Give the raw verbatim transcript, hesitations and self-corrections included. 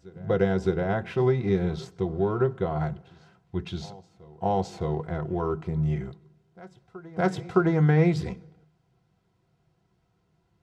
but as it actually is the Word of God, which is also at work in you. That's pretty amazing.